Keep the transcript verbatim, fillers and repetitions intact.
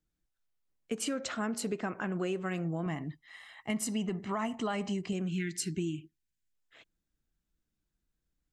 It's your time to become unwavering woman and to be the bright light you came here to be.